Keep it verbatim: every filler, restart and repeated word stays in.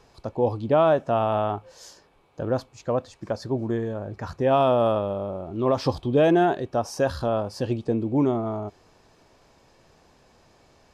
Hortako hor gira eta eta beraz pixka bat esplikatzeko gure elkartea nola sortu den eta zer, zer egiten dugun.